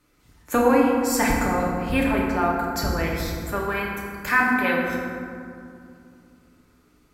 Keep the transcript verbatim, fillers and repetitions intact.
Ddwy secol hirhoedlog tywyll fywyd camgylch.